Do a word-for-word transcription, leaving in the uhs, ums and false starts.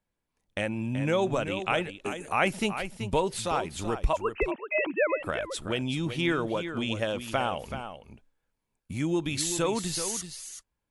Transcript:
And, and nobody, nobody I, I, I, think I think both sides, both sides Republicans, Democrats, when you when hear you what hear we what have we found, have found, you will be you so, will be so dis-